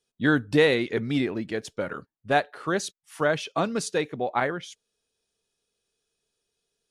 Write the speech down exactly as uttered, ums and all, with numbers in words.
your day immediately gets better. That crisp, fresh, unmistakable Irish